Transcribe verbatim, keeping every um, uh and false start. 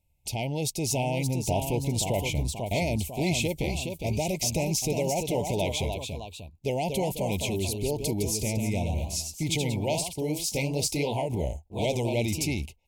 Timeless design and thoughtful construction, and free shipping, and that extends to their outdoor collection. Their outdoor furniture is built to withstand the elements, featuring rust-proof stainless steel hardware, weather-ready teak,